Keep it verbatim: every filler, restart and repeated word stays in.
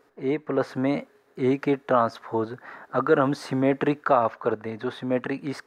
ए plus में ए के transpose, अगर हम सिमेट्रिक का ऑफ कर दें, जो सिमेट्रिक इस